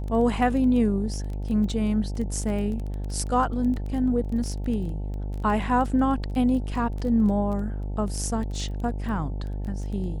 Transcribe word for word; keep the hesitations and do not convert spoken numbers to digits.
O heavy news, King James did say, Scotland can witness be. I have not any captain more of such account as he.